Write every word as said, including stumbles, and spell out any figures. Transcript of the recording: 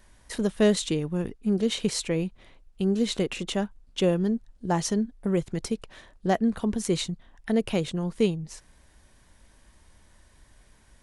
For the first year were English history, English literature, German, Latin, arithmetic, Latin composition, and occasional themes.